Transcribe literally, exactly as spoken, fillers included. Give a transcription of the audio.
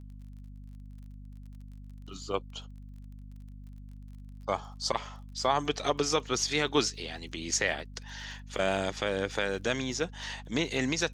بالظبط. صح صح صح بت... آه بالظبط، بس فيها جزء يعني بيساعد. ف... ف... فده ميزة. مي- الميزة